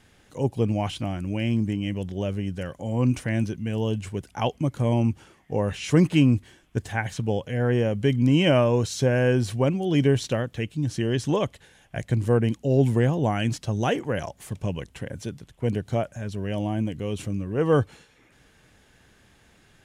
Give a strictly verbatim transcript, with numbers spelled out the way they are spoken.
Oakland, Washtenaw, and Wayne being able to levy their own transit millage without Macomb or shrinking the taxable area. Big Neo says, when will leaders start taking a serious look at converting old rail lines to light rail for public transit? The Dequindre Cut has a rail line that goes from the river